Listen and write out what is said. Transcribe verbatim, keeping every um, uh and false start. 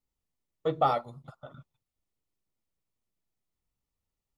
Foi pago.